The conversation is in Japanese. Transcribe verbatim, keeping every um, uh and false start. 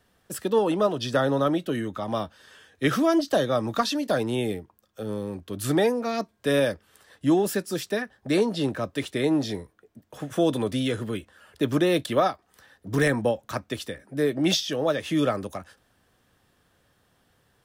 ですけど、今の時代の波というか、まあ、エフワン 自体が昔みたいに、うーんと図面があって、溶接して、で、エンジン買ってきて、エンジン、フォードの ディーエフブイ。で、ブレーキは、ブレンボ買ってきて、で、ミッションはじゃあヒューランドから。